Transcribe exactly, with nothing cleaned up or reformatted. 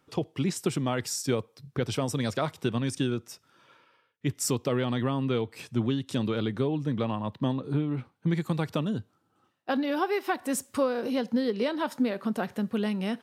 topplistor så märks ju att Peter Svensson är ganska aktiv. Han har ju skrivit hits åt Ariana Grande och The Weeknd och Ellie Goulding bland annat. Men hur, hur mycket kontakt har ni? Ja, nu har vi faktiskt på, helt nyligen haft mer kontakt än på länge.